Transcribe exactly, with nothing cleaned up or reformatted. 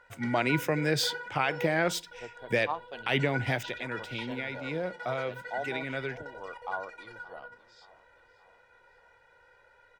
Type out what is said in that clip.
money from this podcast that I don't have to entertain the idea of getting another. Our eardrums.